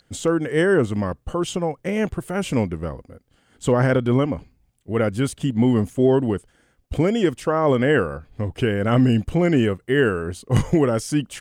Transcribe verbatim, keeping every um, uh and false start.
in certain areas of my personal and professional development. So I had a dilemma. Would I just keep moving forward with plenty of trial and error, okay, and I mean plenty of errors, or would I seek